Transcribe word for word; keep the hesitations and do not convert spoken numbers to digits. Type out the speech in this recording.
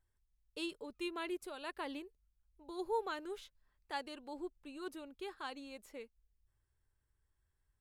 এই অতিমারী চলাকালীন বহু মানুষ তাদের বহু প্রিয়জনকে হারিয়েছে।